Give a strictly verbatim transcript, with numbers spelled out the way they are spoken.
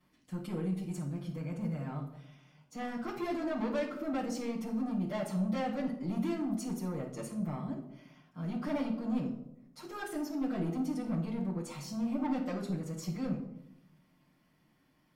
도쿄올림픽이 정말 기대가 되네요. 자, 커피와 도넛 모바일 쿠폰 받으실 두 분입니다. 정답은 리듬 체조였죠. 삼 번. 어, 육하나육구 님, 초등학생 손녀가 리듬 체조 경기를 보고 자신이 해보겠다고 졸려서 지금